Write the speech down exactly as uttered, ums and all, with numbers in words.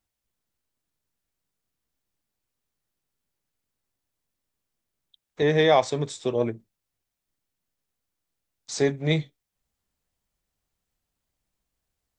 ايه هي عاصمة استراليا؟ سيدني.